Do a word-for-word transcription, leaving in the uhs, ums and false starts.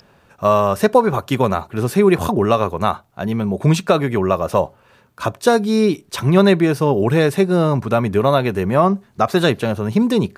어, 세법이 바뀌거나 그래서 세율이 확 올라가거나 아니면 뭐 공시 가격이 올라가서 갑자기 작년에 비해서 올해 세금 부담이 늘어나게 되면 납세자 입장에서는 힘드니까